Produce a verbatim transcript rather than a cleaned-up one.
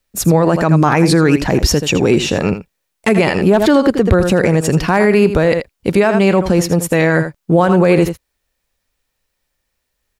It's more like a misery type situation. Again, you have to look at the birth chart in its entirety, but if you have natal placements there, one way to